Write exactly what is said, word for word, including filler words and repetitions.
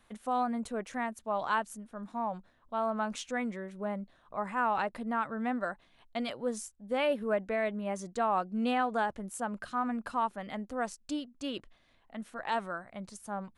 had fallen into a trance while absent from home, while among strangers, when or how I could not remember, and it was they who had buried me as a dog, nailed up in some common coffin and thrust deep, deep, and forever into some